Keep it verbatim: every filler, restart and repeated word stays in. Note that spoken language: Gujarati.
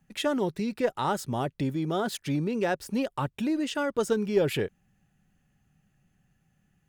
અપેક્ષા નહોતી કે આ સ્માર્ટ ટીવીમાં સ્ટ્રીમિંગ એપ્સની આટલી વિશાળ પસંદગી હશે!